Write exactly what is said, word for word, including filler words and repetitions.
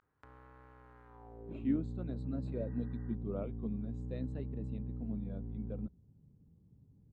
Houston es una ciudad multicultural con una extensa y creciente comunidad internacional.